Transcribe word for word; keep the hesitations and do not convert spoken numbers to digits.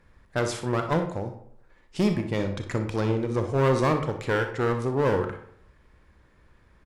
As for my uncle, he began to complain of the horizontal character of the road.